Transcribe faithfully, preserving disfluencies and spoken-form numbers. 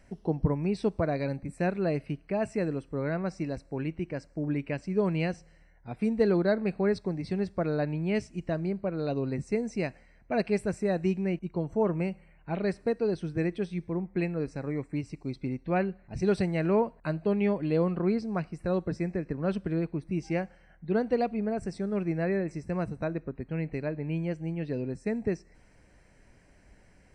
su compromiso para garantizar la eficacia de los programas y las políticas públicas idóneas a fin de lograr mejores condiciones para la niñez y también para la adolescencia, para que ésta sea digna y conforme al respeto de sus derechos y por un pleno desarrollo físico y espiritual. Así lo señaló Antonio León Ruiz, magistrado presidente del Tribunal Superior de Justicia, durante la primera sesión ordinaria del Sistema Estatal de Protección Integral de Niñas, Niños y Adolescentes.